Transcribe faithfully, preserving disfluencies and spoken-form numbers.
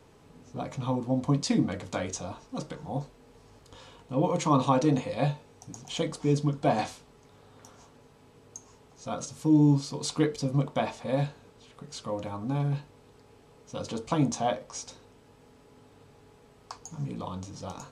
So that can hold one point two meg of data. That's a bit more. Now what we're trying to hide in here is Shakespeare's Macbeth. So that's the full sort of script of Macbeth here. Just a quick scroll down there. So that's just plain text. How many lines is that?